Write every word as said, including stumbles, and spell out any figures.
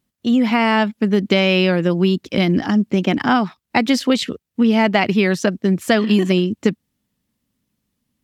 you have for the day or the week. And I'm thinking, oh, I just wish we had that here, something so easy to